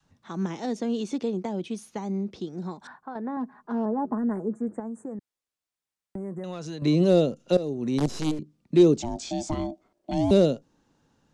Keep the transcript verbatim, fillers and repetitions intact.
好，买二送一，一次给你带回去三瓶哈。好，那呃要打哪一支专线？电话是零二二五零七六九七三零二。